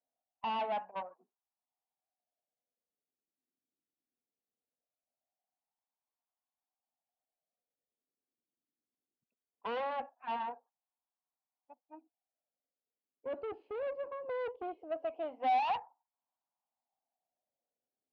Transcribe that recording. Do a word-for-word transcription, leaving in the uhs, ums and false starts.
Ai, adoro. Ah, tá. Eu tô cheia de menu aqui, se você quiser.